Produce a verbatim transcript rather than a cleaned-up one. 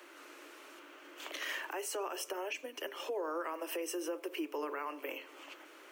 I saw astonishment and horror on the faces of the people around me.